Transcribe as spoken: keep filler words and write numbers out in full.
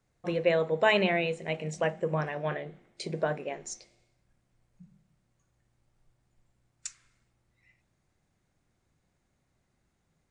the available binaries, and I can select the one I wanted to debug against.